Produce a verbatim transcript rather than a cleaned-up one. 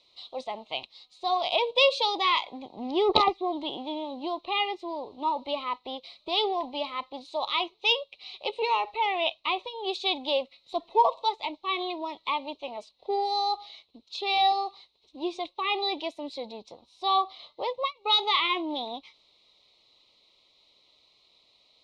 or something. So if they show that, you guys won't be, your parents will not be happy, they will be happy. So I think if you're a parent, I think you should give support first, and finally, when everything is cool, chill, you should finally give some suggestions. So with my brother and me,